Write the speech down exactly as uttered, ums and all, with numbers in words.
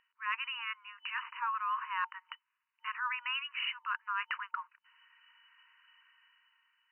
Raggedy Ann knew just how it all happened, and her remaining shoe button eye twinkled.